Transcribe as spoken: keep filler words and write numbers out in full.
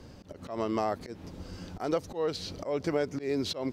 a common market, and of course, ultimately in some